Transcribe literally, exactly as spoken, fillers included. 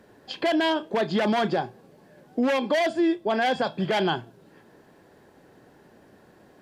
Shikana kwa njia moja. Uongozi wanaweza pigana.